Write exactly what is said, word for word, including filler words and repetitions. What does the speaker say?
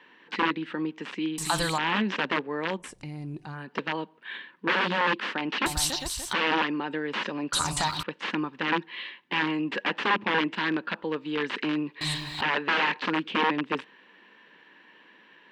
opportunity for me to see other lives, other worlds, and uh, develop really unique friendships. I, my mother is still in contact with some of them, and at some point in time, a couple of years in, uh, they actually came and visited